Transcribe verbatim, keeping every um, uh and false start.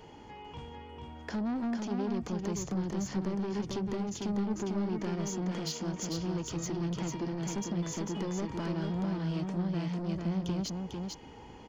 Kanal A T V Report'ta istinadız haber verir ki, Dənizkənarı Bulvar İdarəsinin təşkilatçılığı ilə keçirilən tədbirin əsas məqsədi dövlət bayrağının mahiyyətinə və əhəmiyyətinə geniş